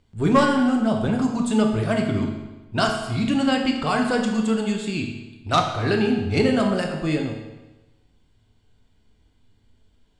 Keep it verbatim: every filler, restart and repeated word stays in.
విమానంలో నా వెనక కూర్చున్న ప్రయాణికుడు నా సీటును దాటి కాళ్ళు చాచి కూర్చోవడం చూసి నా కళ్ళని నేనే నమ్మలేకపోయాను.